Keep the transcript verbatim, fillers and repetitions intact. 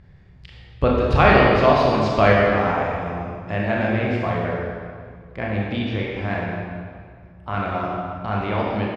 But the title is also inspired by um, an M M A fighter, a guy named B J Penn, on, a, on the Ultimate